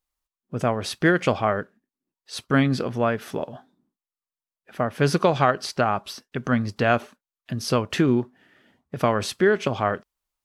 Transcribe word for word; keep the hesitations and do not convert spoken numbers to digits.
with our spiritual heart, springs of life flow. If our physical heart stops, it brings death, and so too, if our spiritual heart